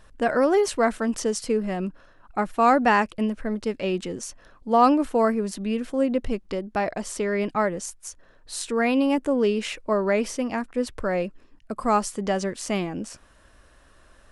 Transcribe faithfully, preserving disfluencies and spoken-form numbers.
The earliest references to him are far back in the primitive ages, long before he was beautifully depicted by Assyrian artists, straining at the leash or racing after his prey across the desert sands.